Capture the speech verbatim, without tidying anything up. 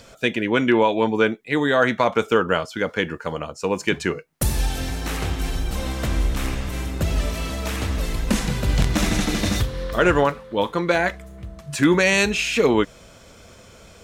thinking he wouldn't do well at Wimbledon. Here we are. He popped a third round. So we got Pedro coming on. So let's get to it. All right, everyone. Welcome back. Two-man show.